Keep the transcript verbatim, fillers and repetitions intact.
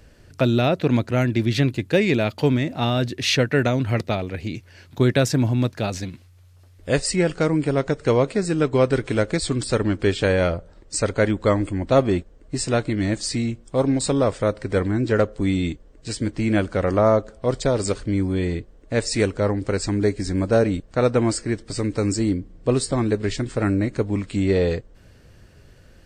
कल्लात और मकरान डिवीजन के कई इलाकों में आज शटर डाउन हड़ताल रही। कोयटा से मोहम्मद काजिम। एफ सी एहलकारों की हलाकत का वाकया जिला ग्वादर के इलाके सुंडसर में पेश आया। सरकारी हुकाम के मुताबिक इस इलाके में एफ सी और मुसल्ला अफराद के दरमियान झड़प हुई, जिसमें तीन एहलकार हलाक और चार जख्मी हुए। एफ सी एहलकारों पर इस हमले की जिम्मेदारी कलादम अस्करियत पसंद तंजीम बलूचिस्तान लिबरेशन फ्रंट ने कबूल की है।